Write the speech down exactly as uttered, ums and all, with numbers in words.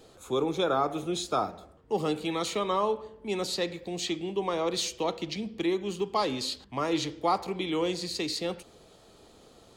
foram gerados no estado. No ranking nacional, Minas segue com o segundo maior estoque de empregos do país, mais de quatro milhões e seiscentos